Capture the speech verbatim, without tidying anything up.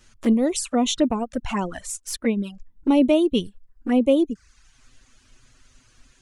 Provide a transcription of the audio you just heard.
The nurse rushed about the palace, screaming, "My baby! My baby!"